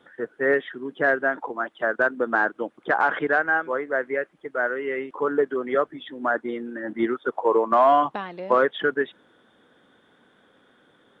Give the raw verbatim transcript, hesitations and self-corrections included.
سپه شروع کردن کمک کردن به مردم که اخیراً هم با این وضعیتی که برای کل دنیا پیش اومد این ویروس کرونا بله. باعث شده